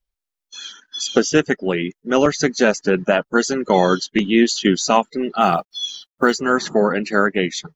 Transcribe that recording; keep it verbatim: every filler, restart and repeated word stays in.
Specifically, Miller suggested that prison guards be used to "soften up" prisoners for interrogation.